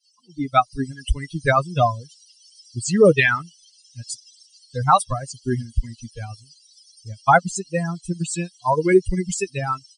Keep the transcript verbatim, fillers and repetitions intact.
will be about three hundred twenty-two thousand dollars. With zero down, that's their house price of three hundred twenty-two thousand dollars. We have five percent down, ten percent, all the way to twenty percent down.